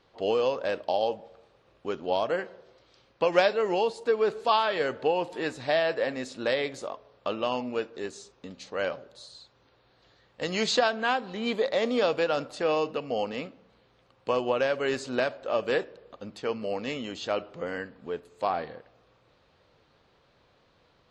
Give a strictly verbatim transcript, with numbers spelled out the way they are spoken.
boiled at all with water, but rather roasted with fire, both its head and its legs, along with its entrails. And you shall not leave any of it until the morning, but whatever is left of it until morning you shall burn with fire.